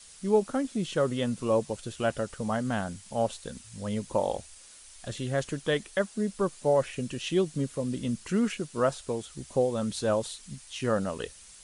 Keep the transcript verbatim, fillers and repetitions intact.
You will kindly show the envelope of this letter to my man, Austin, when you call, as he has to take every precaution to shield me from the intrusive rascals who call themselves journalists.